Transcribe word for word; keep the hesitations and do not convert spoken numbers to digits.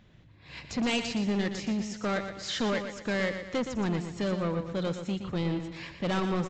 Tonight she's in her too skirt, short skirt. This one is silver with little sequins that almost